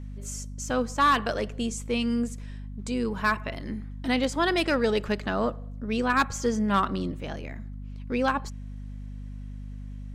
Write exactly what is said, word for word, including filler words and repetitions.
It's so sad, but like these things do happen. And I just want to make a really quick note. Relapse does not mean failure. Relapse